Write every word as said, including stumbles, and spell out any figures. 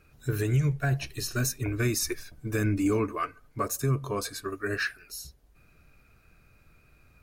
The new patch is less invasive than the old one, but still causes regressions.